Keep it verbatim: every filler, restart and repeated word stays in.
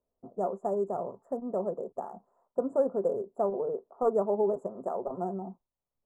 由細就 train 到佢哋大，咁所以佢哋就會可以有好好嘅成就咁樣咯。